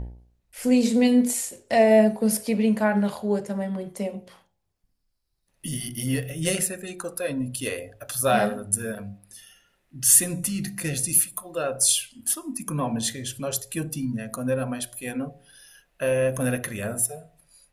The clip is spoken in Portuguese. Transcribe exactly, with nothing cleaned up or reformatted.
Felizmente, ah, consegui brincar na rua também muito tempo. E, e, e é essa ideia que eu tenho, que é, apesar Yeah. de, de sentir que as dificuldades, somente económicas que, nós, que eu tinha quando era mais pequeno, eh, quando era criança,